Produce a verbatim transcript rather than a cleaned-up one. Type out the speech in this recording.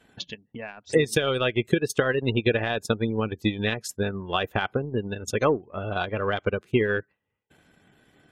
Yeah, absolutely. And so, like, it could have started and he could have had something he wanted to do next. Then life happened. And then it's like, oh, uh, I got to wrap it up here.